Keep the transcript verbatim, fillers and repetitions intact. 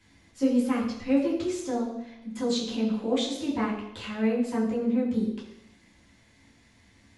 So he sat perfectly still until she came cautiously back, carrying something in her beak.